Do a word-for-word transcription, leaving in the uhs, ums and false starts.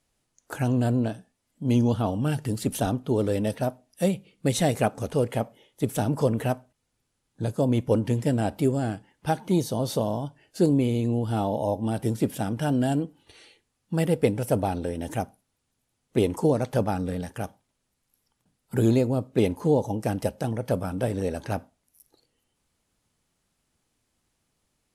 ครั้งนั้นน่ะมีงูเห่ามากถึงสิบสามตัวเลยนะครับเอ้ยไม่ใช่ครับขอโทษครับสิบสามคนครับแล้วก็มีผลถึงขนาดที่ว่าพรรคที่สสซึ่งมีงูเห่าออกมาถึงสิบสามท่านนั้นไม่ได้เป็นรัฐบาลเลยนะครับเปลี่ยนขั้วรัฐบาลเลยแหละครับหรือเรียกว่าเปลี่ยนขั้วของการจัดตั้งรัฐบาลได้เลยล่ะครับ